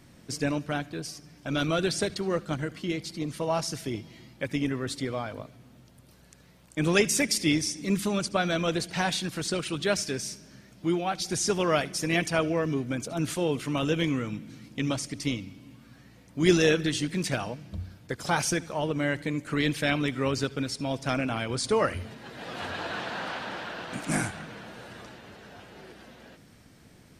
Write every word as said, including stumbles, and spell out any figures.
dental practice, and my mother set to work on her P H D in philosophy at the University of Iowa. In the late sixties, influenced by my mother's passion for social justice, we watched the civil rights and anti-war movements unfold from our living room in Muscatine. We lived, as you can tell, the classic all-American Korean family grows up in a small town in Iowa story.